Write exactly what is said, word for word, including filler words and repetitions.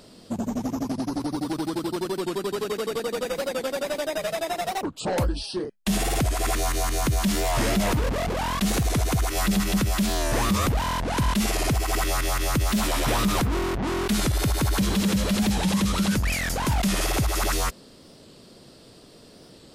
Retarded shit.